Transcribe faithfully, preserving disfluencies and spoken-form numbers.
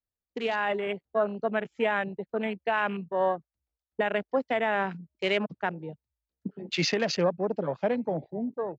industriales, con comerciantes, con el campo. La respuesta era: queremos cambio. Gisela, ¿se va a poder trabajar en conjunto